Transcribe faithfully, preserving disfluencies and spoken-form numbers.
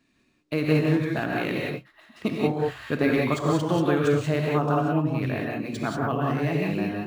ei tehnyt yhtään mieli. Niin jotenkin, koska musta tuntui just, että he ei puhaltanut mun hiileen, niin miksi mä puhallan heidän hiileen.